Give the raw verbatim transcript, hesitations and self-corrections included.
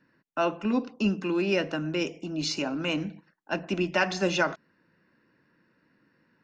El club incloïa també, inicialment, activitats de jocs.